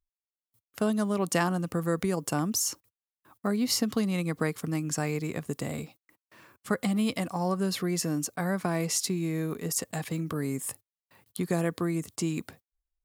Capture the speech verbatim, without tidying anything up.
Feeling a little down in the proverbial dumps? Or are you simply needing a break from the anxiety of the day? For any and all of those reasons, our advice to you is to effing breathe. You gotta breathe deep.